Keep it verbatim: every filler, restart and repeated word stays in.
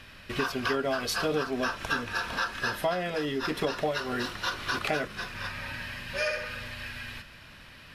You get some dirt on, it still doesn't look good. And finally you get to a point where you kind of